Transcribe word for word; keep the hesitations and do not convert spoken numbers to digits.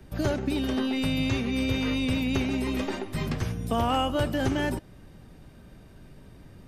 කපිල්ලි පාවද මැද